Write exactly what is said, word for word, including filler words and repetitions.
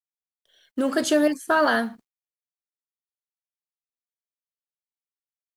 Nunca tinha ouvido falar.